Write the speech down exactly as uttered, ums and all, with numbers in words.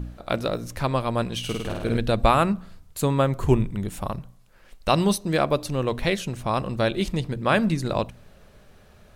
also als Kameramann in Stuttgart. Bin mit der Bahn zu meinem Kunden gefahren. Dann mussten wir aber zu einer Location fahren und weil ich nicht mit meinem Dieselauto